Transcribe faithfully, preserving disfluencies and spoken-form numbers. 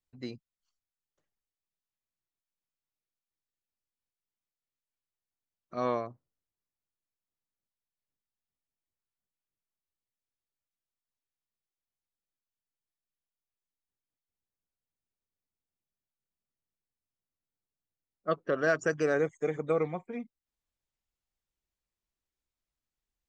دي. اه. اكتر لاعب سجل اهداف في تاريخ الدوري المصري.